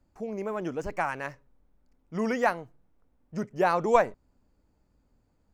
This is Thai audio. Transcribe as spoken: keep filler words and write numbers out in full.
พรุ่งนี้ไม่วันหยุดราชการนะรู้หรือยังหยุดยาวด้วย